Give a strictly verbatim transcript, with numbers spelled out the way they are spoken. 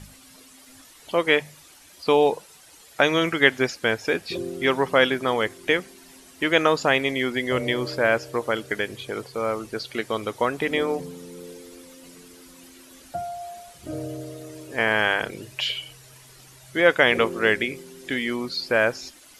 Okay, so I'm going to get this message. Your profile is now active. You can now sign in using your new S A S profile credentials. So I will just click on the continue. And we are kind of ready to use S A S